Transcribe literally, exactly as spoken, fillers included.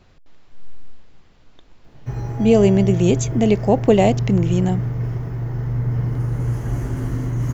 белый медведь далеко пуляет пингвина